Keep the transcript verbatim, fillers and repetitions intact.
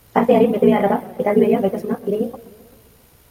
Artearen betebeharra da eta aldi berean gaitasuna ideien